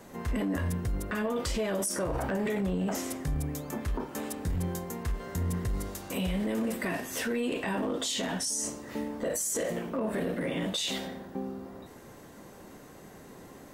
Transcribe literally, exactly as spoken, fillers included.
and the owl tails go underneath. And then we've got three owl chests that sit over the branch.